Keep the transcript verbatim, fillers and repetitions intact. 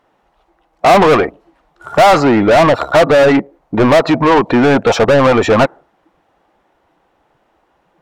אמר לי, חזי לאן חדאי דמת יפלו, תראה את השדיים האלה שענק